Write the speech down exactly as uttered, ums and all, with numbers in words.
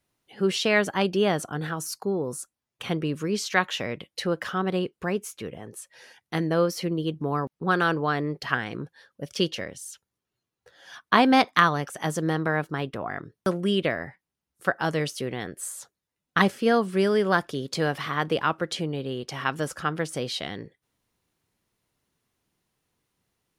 who shares ideas on how schools can be restructured to accommodate bright students and those who need more one-on-one time with teachers. I met Alex as a member of my dorm, the leader for other students. I feel really lucky to have had the opportunity to have this conversation